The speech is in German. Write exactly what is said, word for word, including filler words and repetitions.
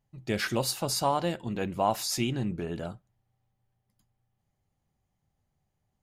der Schlossfassade und entwarf Szenenbilder.